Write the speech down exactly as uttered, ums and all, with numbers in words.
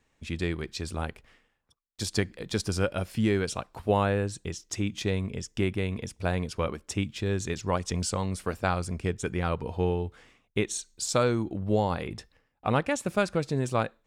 you do, which is like, just to just as a, a few, it's like choirs, it's teaching, it's gigging, it's playing, it's work with teachers, it's writing songs for a thousand kids at the Albert Hall. It's so wide. And I guess the first question is like,